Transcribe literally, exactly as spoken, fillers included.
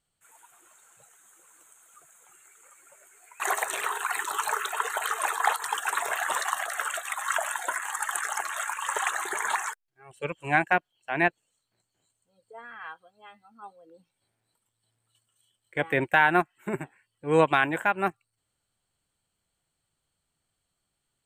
สรุปผลงานครับสาวเน็ตนี่จ้าผลงานของเราวันนี้เกือบเต็มตาเนาะดูประมาณอยู่ครับเนาะ